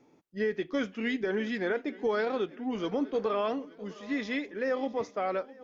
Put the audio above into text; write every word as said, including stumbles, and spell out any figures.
Il a été construit dans l'usine Latécoère de Toulouse-Montauban où siégeait l'Aéropostale.